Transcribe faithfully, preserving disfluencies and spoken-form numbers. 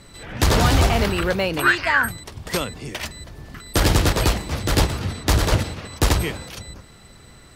One enemy remaining. Three down. Gun here. Here.